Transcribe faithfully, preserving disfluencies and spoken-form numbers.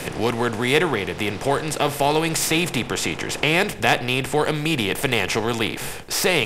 Woodward reiterated the importance of following safety procedures and that need for immediate financial relief, saying